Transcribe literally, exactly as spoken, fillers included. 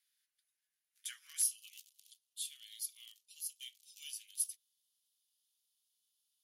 Jerusalem cherries are possibly poisonous to